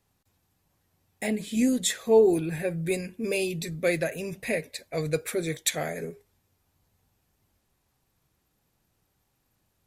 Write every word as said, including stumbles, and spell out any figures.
An huge hole have been made by the impact of the projectile.